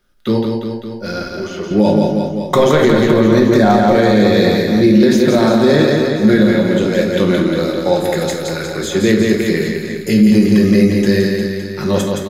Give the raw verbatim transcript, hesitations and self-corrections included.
eh, uomo, cosa che naturalmente apre mille strade. Noi l'abbiamo già detto nel podcast precedente che evidentemente a nostro